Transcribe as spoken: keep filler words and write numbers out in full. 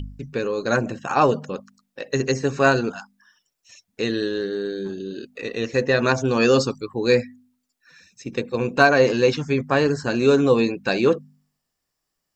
Sí, pero Grand Theft Auto. E- e- ese fue al- el, el G T A más novedoso que jugué. Si te contara, el Age of Empires salió en noventa y ocho.